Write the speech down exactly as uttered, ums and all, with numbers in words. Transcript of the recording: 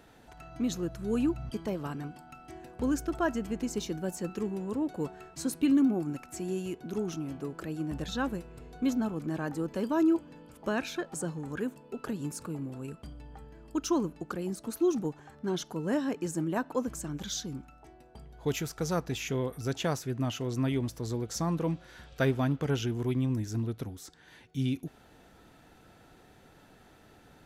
між Литвою і Тайванем. У листопаді дві тисячі двадцять другого року суспільний мовник цієї дружньої до України держави, Міжнародне радіо Тайваню, вперше заговорив українською мовою. Очолив українську службу наш колега і земляк Олександр Шин. Хочу сказати, що за час від нашого знайомства з Олександром Тайвань пережив руйнівний землетрус. І